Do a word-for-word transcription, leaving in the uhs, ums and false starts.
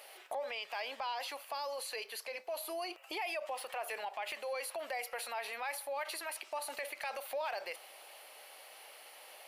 Comenta aí embaixo, fala os feitos que ele possui, e aí eu posso trazer uma parte dois com dez personagens mais fortes, mas que possam ter ficado fora desse.